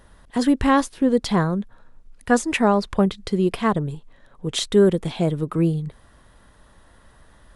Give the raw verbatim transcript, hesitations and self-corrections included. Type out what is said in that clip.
As we passed through the town, Cousin Charles pointed to the academy, which stood at the head of a green.